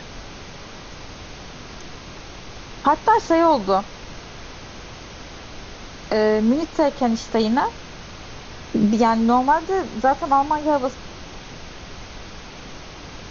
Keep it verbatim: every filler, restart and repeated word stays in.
Hatta şey oldu. E, Münih'teyken işte yine yani normalde zaten Almanya havası